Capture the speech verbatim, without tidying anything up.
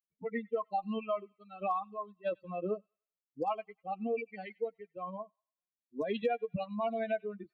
ఇప్పటి నుంచో కర్నూలులో అడుగుతున్నారు, ఆందోళన చేస్తున్నారు. వాళ్ళకి కర్నూలుకి హైకోర్టు ఇద్దాము, వైజాగ్ బ్రహ్మాండమైనటువంటి